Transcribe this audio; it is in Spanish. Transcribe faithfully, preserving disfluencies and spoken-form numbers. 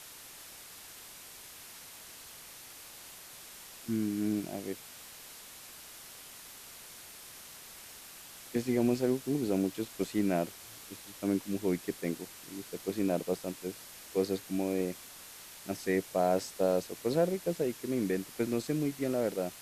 Mm, a ver, pues digamos algo que me gusta mucho es cocinar. Eso es también como un hobby que tengo. Me gusta cocinar bastantes cosas como de, no sé, pastas o cosas ricas ahí que me invento. Pues no sé muy bien la verdad.